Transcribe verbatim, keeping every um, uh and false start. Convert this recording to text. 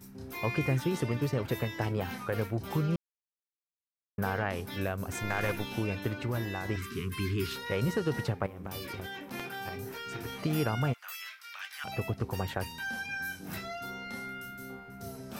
Okey Tan Sri, sebelum tu saya ucapkan tahniah kerana buku ni senarai dalam senarai buku yang terjual laris di M P H, dan ini satu pencapaian yang baik ya. Dan seperti ramai tahu ya, banyak tokoh-tokoh masyarakat